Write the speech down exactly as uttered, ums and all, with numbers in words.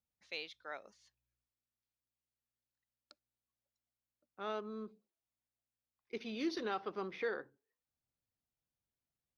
macrophage growth? Um, if you use enough of them, sure.